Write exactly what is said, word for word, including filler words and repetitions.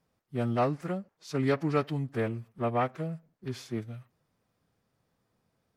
I en l'altre se li ha posat un tel. La vaca és cega.